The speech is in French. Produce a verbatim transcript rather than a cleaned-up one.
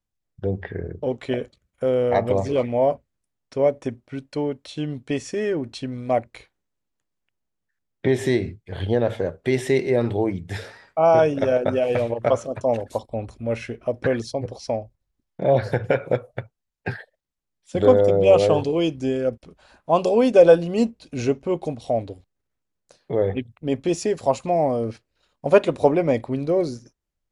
Donc, euh, Ok, Euh, à toi. vas-y à moi. Toi, t'es plutôt team P C ou team Mac? P C, rien à faire. P C et Android. Aïe, aïe, aïe, on va pas s'entendre par contre. Moi, je suis Apple cent pour cent. C'est quoi que t'aimes bien Ben, chez ouais, Android et App- Android, à la limite, je peux comprendre. ouais, Mais, mais P C, franchement, euh, en fait, le problème avec Windows,